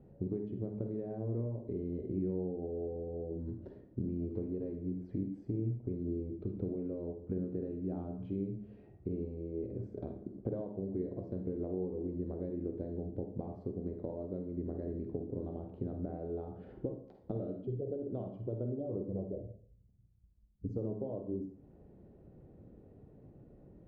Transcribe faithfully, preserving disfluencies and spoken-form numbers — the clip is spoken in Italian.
di quei cinquantamila euro e io mi toglierei gli sfizi, quindi tutto quello, prenoterei viaggi, e, però comunque ho sempre il lavoro, quindi magari lo tengo un po' basso come cosa, quindi magari mi compro una macchina bella. Boh, allora, cinquanta, no, cinquantamila euro sono, po- sono pochi.